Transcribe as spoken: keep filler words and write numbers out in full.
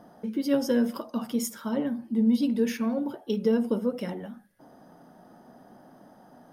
Plusieurs œuvres orchestrales, de musique de chambre et d'œuvres vocales.